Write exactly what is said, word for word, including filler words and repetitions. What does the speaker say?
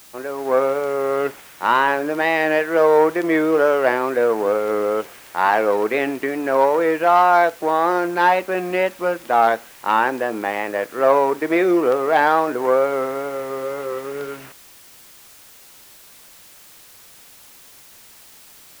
The world, I'm the man that rode the mule around the world. I rode into Noah's Ark one night when it was dark. I'm the man that rode the mule around the world.